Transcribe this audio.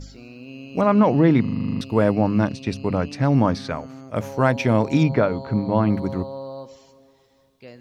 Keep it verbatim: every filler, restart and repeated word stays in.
Well, I'm not really square one, that's just what I tell myself. A fragile ego combined with